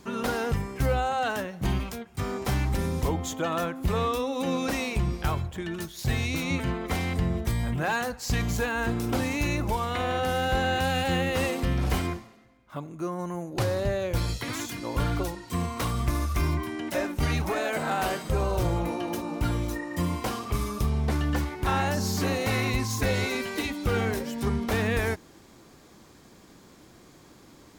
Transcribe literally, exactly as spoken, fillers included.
left dry. Folks start floating out to sea, and that's exactly why I'm gonna wear a snorkel everywhere I go. I say safety first, prepare.